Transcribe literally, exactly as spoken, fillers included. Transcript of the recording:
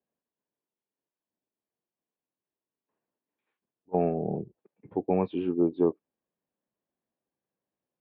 Bon, pour commencer, je veux dire,